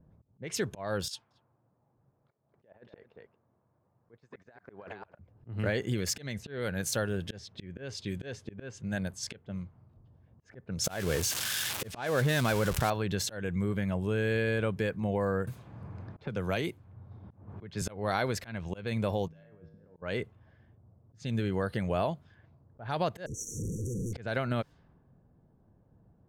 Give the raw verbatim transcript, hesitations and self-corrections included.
Makes your bars. Yeah, head shake, shake. Which is exactly what happened. Mm-hmm. Right? He was skimming through and it started to just do this, do this, do this, and then it skipped him skipped him sideways. If I were him, I would have probably just started moving a little bit more to the right, which is where I was kind of living the whole day, was middle right. It seemed to be working well. But how about this? Because I don't know.